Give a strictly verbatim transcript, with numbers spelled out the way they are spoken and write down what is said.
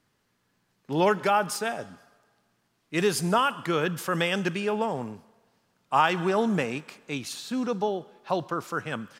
The Lord God said, "It is not good for man to be alone. I will make a suitable helper for him."